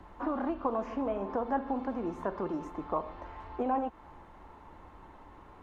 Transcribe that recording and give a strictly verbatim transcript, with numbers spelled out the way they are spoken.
un riconoscimento dal punto di vista turistico. In ogni